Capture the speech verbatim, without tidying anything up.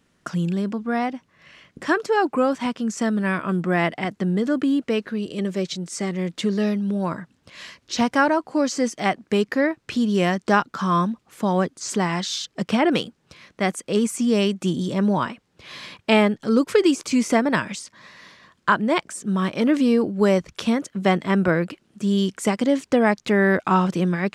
Clean label bread? Come to our growth hacking seminar on bread at the Middleby Bakery Innovation Center to learn more. Check out our courses at bakerpedia.com forward slash academy. That's A C A D E M Y. And look for these two seminars. Up next, my interview with Kent Van Emberg, the Executive Director of the American